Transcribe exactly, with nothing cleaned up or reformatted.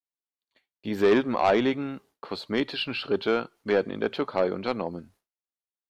Dieselben eiligen, kosmetischen Schritte werden in der Türkei unternommen.